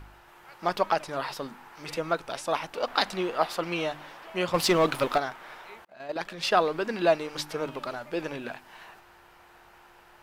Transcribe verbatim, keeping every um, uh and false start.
ما توقعت اني راح احصل مئتين مقطع الصراحه، توقعت اني احصل مية مية وخمسين واوقف القناه، لكن ان شاء الله باذن الله اني مستمر بالقناه باذن الله.